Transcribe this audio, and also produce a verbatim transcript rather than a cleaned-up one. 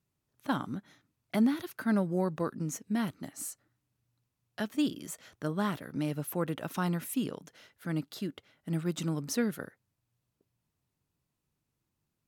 thumb, and that of Colonel Warburton's madness. Of these, the latter may have afforded a finer field for an acute and original observer.